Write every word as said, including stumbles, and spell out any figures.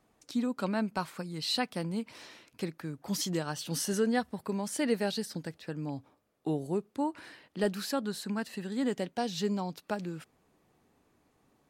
kilos quand même par foyer chaque année. Quelques considérations saisonnières pour commencer. Les vergers sont actuellement au repos. La douceur de ce mois de février n'est-elle pas gênante ? Pas de